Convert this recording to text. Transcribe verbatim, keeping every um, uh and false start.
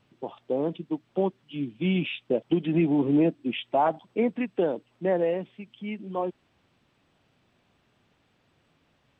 importante do ponto de vista do desenvolvimento do Estado. Entretanto, merece que nós